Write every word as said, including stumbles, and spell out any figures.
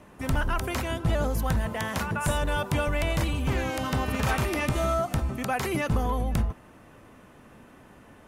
My African girls wanna dance. Turn up your radio. I'm on everybody here go, everybody here go.